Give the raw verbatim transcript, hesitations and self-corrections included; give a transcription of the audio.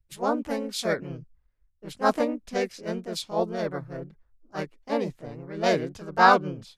There's one thing certain. There's nothing takes in this whole neighborhood like anything related to the Bowdens.